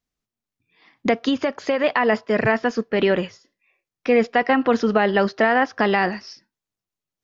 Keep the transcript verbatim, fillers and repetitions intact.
De aquí se accede a las terrazas superiores, que destacan por sus balaustradas caladas.